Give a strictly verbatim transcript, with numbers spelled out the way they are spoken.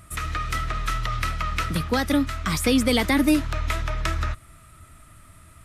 De cuatro a seis de la tarde,